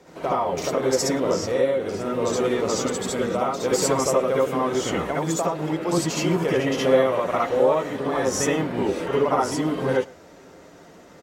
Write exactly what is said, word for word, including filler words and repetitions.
tal, estabelecendo as regras, dando as orientações para os candidatos, deve ser lançado até o final deste ano. É um resultado muito positivo que a gente leva para a C O B, um exemplo para o Brasil e para o